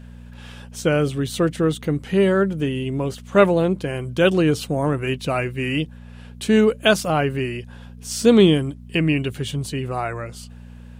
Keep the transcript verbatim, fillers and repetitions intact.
says researchers compared the most prevalent and deadliest form of H I V to S I V, simian immune deficiency virus.